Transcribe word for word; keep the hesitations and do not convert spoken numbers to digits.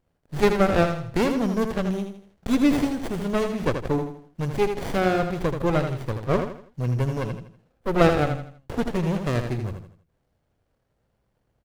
जेब्ला बे मोननो थाङि गिबिसिन सुजुनाय बिजाबखौ मोनसे फिसा बिजाब गलानि सेल्फआव मोनदोंमोन अब्ला आं फोथायनो हायाखैमोन।